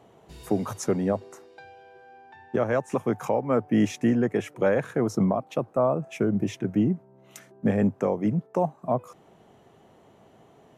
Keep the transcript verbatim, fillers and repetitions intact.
funktioniert. Ja, herzlich willkommen bei Stille Gespräche aus dem Matschatal. Schön, bist du dabei. Wir haben hier Winter.